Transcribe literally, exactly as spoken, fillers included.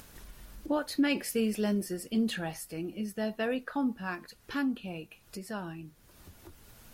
What makes these lenses interesting is their very compact "pancake" design.